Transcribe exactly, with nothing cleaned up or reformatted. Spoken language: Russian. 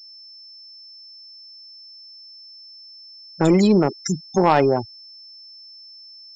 Алина тупая.